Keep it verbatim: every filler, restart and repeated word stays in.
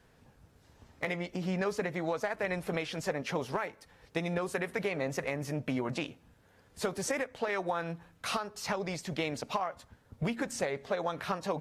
And if he, he knows that if he was at that information set and chose right, then he knows that if the game ends, it ends in B or D. So to say that player one can't tell these two games apart, we could say player one can't tell